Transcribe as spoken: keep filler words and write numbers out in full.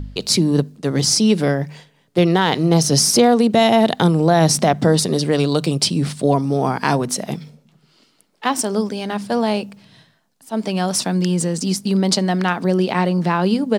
to the, the receiver, they're not necessarily bad unless that person is really looking to you for more, I would say. Absolutely. And I feel like something else from these is you, you mentioned them not really adding value, but